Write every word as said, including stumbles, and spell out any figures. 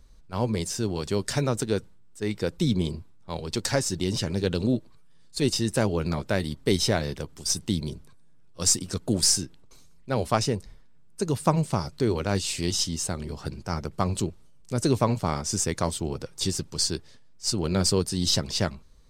然后每次我就看到这个这个地名、哦、我就开始联想那个人物，所以其实在我脑袋里背下来的不是地名，而是一个故事。那我发现这个方法对我在学习上有很大的帮助。那这个方法是谁告诉我的？其实不是，是我那时候自己想象。